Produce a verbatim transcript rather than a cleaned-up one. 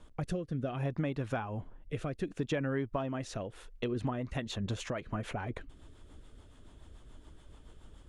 I told him that I had made a vow. If I took the Generu by myself, it was my intention to strike my flag.